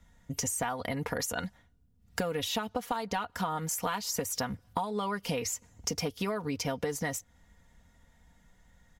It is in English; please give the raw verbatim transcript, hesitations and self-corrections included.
to sell in person. Go to shopify.com slash system, all lowercase, to take your retail business